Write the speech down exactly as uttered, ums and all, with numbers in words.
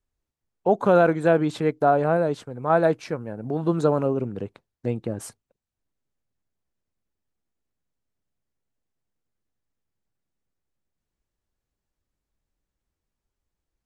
O kadar güzel bir içecek daha hala içmedim. Hala içiyorum yani. Bulduğum zaman alırım direkt. Denk gelsin.